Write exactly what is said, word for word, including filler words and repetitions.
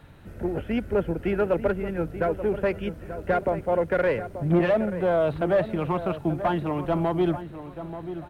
possible sortida del president i del seu sèquit cap en fora al carrer. Mirem de saber si els nostres companys de la unitat mòbil